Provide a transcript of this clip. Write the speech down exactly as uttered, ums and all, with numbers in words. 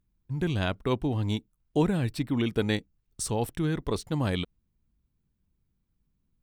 എന്റെ ലാപ്ടോപ്പ് വാങ്ങി ഒരാഴ്ചയ്ക്കുള്ളിൽ തന്നെ സോഫ്റ്റ്വെയർ പ്രശ്നമായല്ലോ.